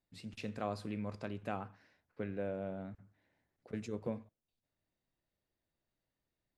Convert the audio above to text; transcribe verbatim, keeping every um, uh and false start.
si incentrava sull'immortalità, quel, quel gioco.